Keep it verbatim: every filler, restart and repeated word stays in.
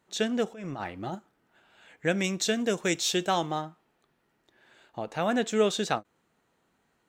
真的会买吗？人民真的会吃到吗？好，台湾的猪肉市场